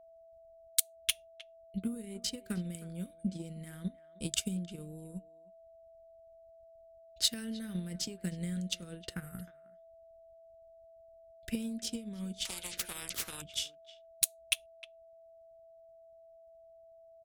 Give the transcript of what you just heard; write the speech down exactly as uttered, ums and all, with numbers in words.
Dwe tye ka menyo dye nam i cwiny dye wor. Cal nam ma tye ka nen col tar. Piny tye ma ociro col.